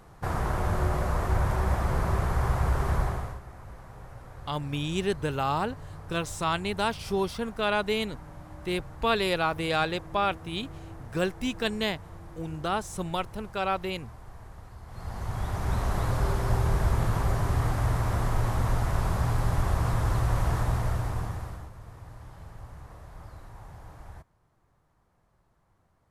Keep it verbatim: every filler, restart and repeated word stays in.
अमीर दलाल करसानें दा शोशण करा दे न ते भले इरादे आह्‌ले भारती गलती कन्नै उं'दा समर्थन करा दे न।